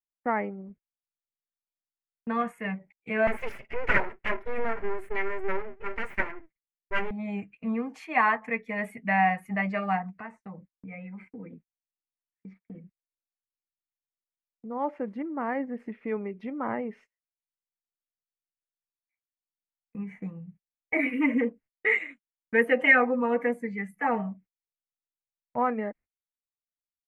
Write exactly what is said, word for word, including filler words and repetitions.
Prime. Nossa, eu assisti. Então, aqui no, nos cinemas não, não passou. Aí, em um teatro aqui da, da cidade ao lado passou. E aí eu fui assistir. Nossa, demais esse filme, demais. Enfim. Você tem alguma outra sugestão? Olha,